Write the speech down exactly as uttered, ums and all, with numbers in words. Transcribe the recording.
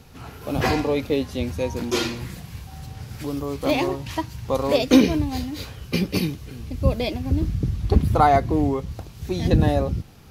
Còn là bốn rồi khay chieng xe sân đường bốn rồi ba rồi ba rồi để cho con nó cái cột để nó con nó subscribe aku free channel